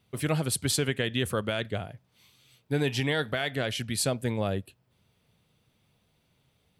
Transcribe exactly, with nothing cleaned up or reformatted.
if you don't have a specific idea for a bad guy, then the generic bad guy should be something like